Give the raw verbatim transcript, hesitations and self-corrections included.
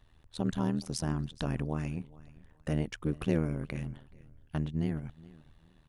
Sometimes the sound died away, then it grew clearer again, and nearer.